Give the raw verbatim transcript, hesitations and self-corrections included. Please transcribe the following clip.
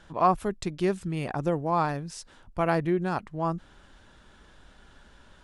have offered to give me other wives, but I do not want